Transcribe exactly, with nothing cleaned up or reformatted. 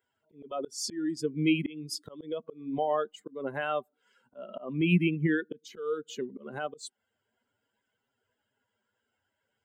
about a series of meetings coming up in March. We're going to have uh, a meeting here at the church, and we're going to have a